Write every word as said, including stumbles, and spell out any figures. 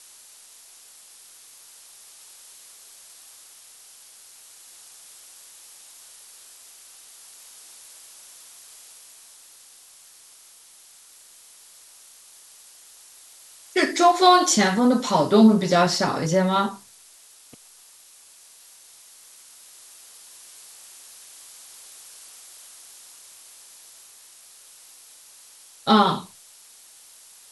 是中锋、前锋的跑动会比较小一些吗？嗯，